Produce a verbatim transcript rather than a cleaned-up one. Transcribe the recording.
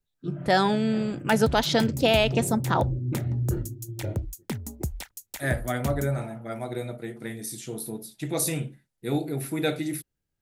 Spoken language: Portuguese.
Então, mas eu tô achando que é, que é São Paulo. É, vai uma grana, né? Vai uma grana pra ir, pra ir nesses shows todos. Tipo assim, eu, eu fui daqui de